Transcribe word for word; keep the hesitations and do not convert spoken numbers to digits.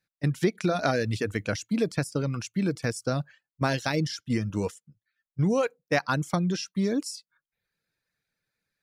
Entwickler, äh, nicht Entwickler, Spieletesterinnen und Spieletester mal reinspielen durften. Nur der Anfang des Spiels